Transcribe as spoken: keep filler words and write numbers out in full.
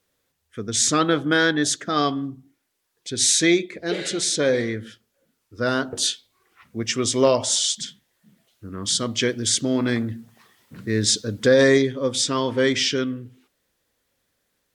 For the Son of Man is come to seek and to save that which was lost. And our subject this morning is a day of salvation,